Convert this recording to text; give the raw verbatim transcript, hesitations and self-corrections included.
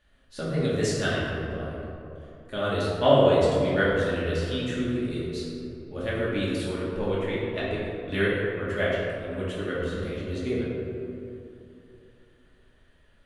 Something of this kind, he replied. God is always to be represented as he truly is, whatever be the sort of poetry, epic, lyric, or tragic, in which the representation is given.